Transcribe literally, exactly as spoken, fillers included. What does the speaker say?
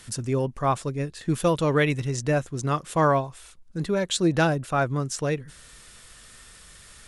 of the old profligate, who felt already that his death was not far off, and who actually died five months later.